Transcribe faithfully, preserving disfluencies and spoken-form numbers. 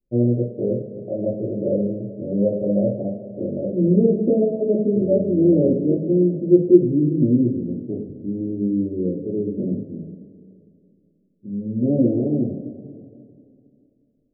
Ano depois, quando a tudo bem, não ia ser mais fácil. Isso é uma atividade minha, eu tenho que decidir mesmo, porque, por exemplo, não há